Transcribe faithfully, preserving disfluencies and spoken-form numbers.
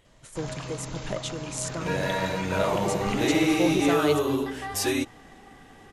The thought of this perpetually stung him. It was a picture before his eyes.